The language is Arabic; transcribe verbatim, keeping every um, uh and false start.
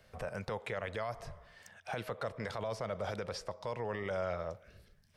انت اوكي رجعت، هل فكرت اني خلاص انا بهدى بستقر ولا